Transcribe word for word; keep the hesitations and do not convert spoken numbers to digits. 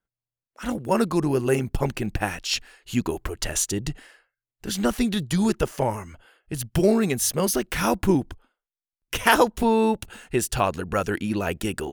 I don't want to go to a lame pumpkin patch, Hugo protested. There's nothing to do at the farm. It's boring and smells like cow poop. Cow poop, his toddler brother Eli giggled.